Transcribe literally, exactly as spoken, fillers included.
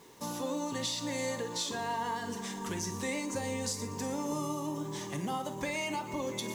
Foolish little child, crazy things I used to do, and all the pain I put you